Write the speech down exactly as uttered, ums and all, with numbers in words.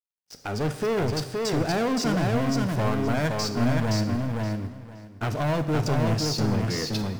As I thought, two owls and owls and four larks and a wren have all built a nest in my grate.